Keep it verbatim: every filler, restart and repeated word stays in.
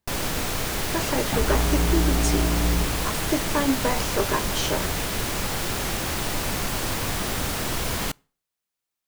Gallai rhywbeth ddigwydd i ti a phethau'n bell o gartre.